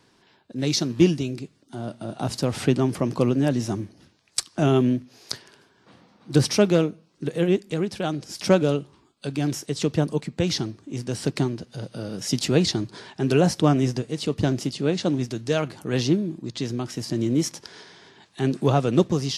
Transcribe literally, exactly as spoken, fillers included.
nation building uh, uh, after freedom from colonialism. Um, the struggle, the Eritrean struggle against Ethiopian occupation is the second uh, uh, situation. And the last one is the Ethiopian situation with the Derg regime, which is Marxist-Leninist, and who have an opposition